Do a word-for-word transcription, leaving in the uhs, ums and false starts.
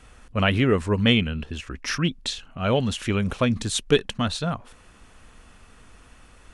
When I hear of Romain and his retreat, I almost feel inclined to spit myself.